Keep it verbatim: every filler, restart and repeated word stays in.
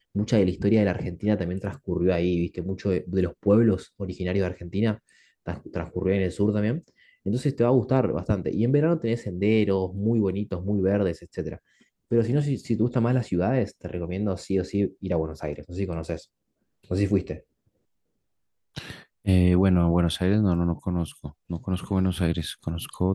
mucha de la historia de la Argentina también transcurrió ahí, ¿viste? Mucho de, de los pueblos originarios de Argentina tras- transcurrió en el sur también. Entonces te va a gustar bastante. Y en verano tenés senderos muy bonitos, muy verdes, etcétera. Pero si no, si, si te gustan más las ciudades, te recomiendo sí o sí ir a Buenos Aires. No sé si conoces. No sé si fuiste. Eh, bueno, Buenos Aires no, no, no conozco. No conozco Buenos Aires. Conozco